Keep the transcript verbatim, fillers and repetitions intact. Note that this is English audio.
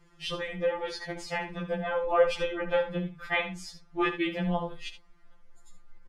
Initially, there was concern that the now largely redundant cranes would be demolished.